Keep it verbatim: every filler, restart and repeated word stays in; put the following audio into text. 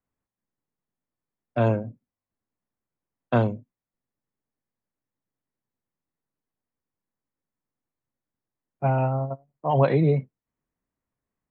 Ừ. Ừ. Ờ, ông gợi ý đi.